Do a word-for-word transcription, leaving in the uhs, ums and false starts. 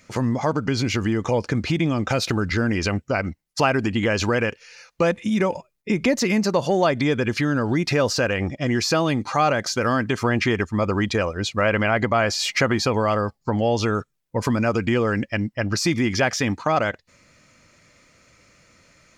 from Harvard Business Review called Competing on Customer Journeys. I'm, I'm flattered that you guys read it. But, you know, it gets into the whole idea that if you're in a retail setting and you're selling products that aren't differentiated from other retailers, right? I mean, I could buy a Chevy Silverado from Walser or from another dealer and, and, and receive the exact same product.